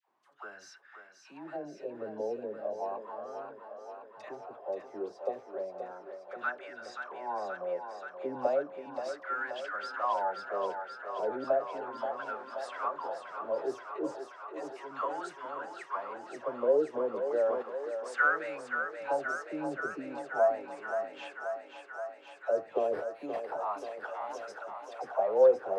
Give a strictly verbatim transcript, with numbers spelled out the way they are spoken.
was even in the moment of our own difficulty or suffering, we might be in a storm, or we might be discouraged ourselves, or we might be in a moment of struggle. You know, it's, it's, it's in those moments, right? It's in those moments where serving doesn't seem to be right. As God speaks to us, to prioritize.